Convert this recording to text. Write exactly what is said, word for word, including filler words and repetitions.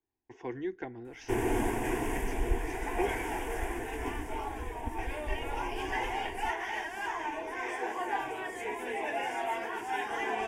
For newcomers.